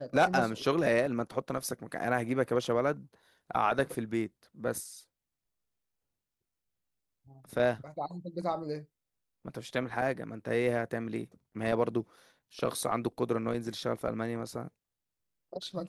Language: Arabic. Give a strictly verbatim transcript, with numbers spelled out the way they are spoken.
فتكون لا مش مسؤول. شغل عيال، ما انت تحط نفسك مكان، انا هجيبك يا باشا بلد اقعدك في البيت بس. ف ما انت عايز في البيت اعمل ايه؟ انت مش هتعمل حاجه، ما انت ايه هتعمل ايه؟ ما هي برضو شخص عنده القدره ان هو ينزل يشتغل في المانيا مثلا. ماشي، ما